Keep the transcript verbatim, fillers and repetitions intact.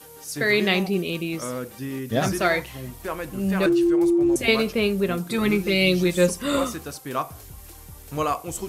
It's very nineteen eighties. Uh, des, des I'm sorry. No, say anything, we don't do anything, we just... cet aspect-là. Voilà, on se retrouve